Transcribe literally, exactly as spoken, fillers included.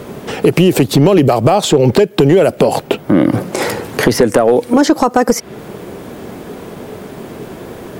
Et puis effectivement, les barbares seront peut-être tenus à la porte. Hmm. Christelle Tarot. Moi, je ne crois pas que c'est...